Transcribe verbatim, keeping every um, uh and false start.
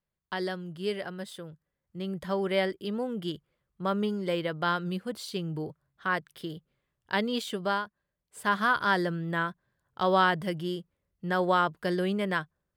ꯑꯥꯂꯝꯒꯤꯔ ꯑꯃꯁꯨꯡ ꯅꯤꯡꯊꯧꯔꯦꯜ ꯏꯃꯨꯡꯒꯤ ꯃꯃꯤꯡ ꯂꯩꯔꯕ ꯃꯤꯍꯨꯠꯁꯤꯡꯕꯨ ꯍꯥꯠꯈꯤ, ꯑꯅꯤꯁꯨꯕ ꯁꯥꯍ ꯑꯥꯂꯝꯅ ꯑꯋꯙꯒꯤ ꯅꯋꯥꯕꯒ ꯂꯣꯏꯅꯅ